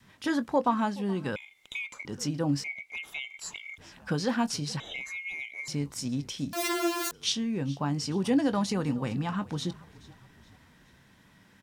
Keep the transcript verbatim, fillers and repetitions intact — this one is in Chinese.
就是破报它就是一个的机动性，可是它其实一些集体支援关系，我觉得那个东西有点微妙，它不是